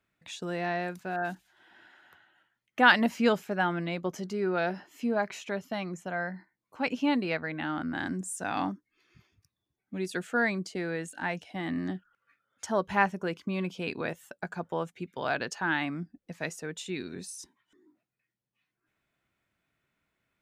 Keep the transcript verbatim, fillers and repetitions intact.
Actually, I have uh, gotten a feel for them and able to do a few extra things that are quite handy every now and then. So what he's referring to is I can telepathically communicate with a couple of people at a time if I so choose.